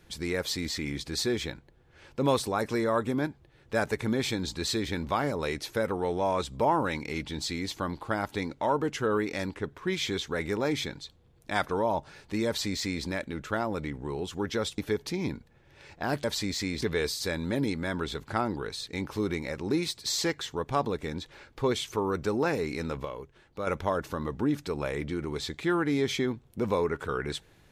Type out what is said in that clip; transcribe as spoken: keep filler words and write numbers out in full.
the F C C's decision. The most likely argument? That the Commission's decision violates federal laws barring agencies from crafting arbitrary and capricious regulations. After all, the F C C's net neutrality rules were just fifteen. F C C activists and many members of Congress, including at least six Republicans, pushed for a delay in the vote, but apart from a brief delay due to a security issue, the vote occurred as